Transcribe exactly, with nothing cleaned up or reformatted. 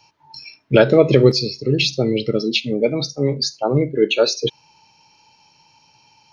Для этого требуется сотрудничество между различными ведомствами и странами при участии